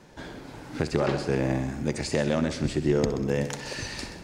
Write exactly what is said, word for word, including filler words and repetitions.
Festivales de, de Castilla y León es un sitio donde